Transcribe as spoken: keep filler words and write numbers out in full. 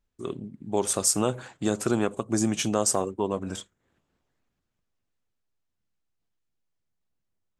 borsasına yatırım yapmak bizim için daha sağlıklı olabilir.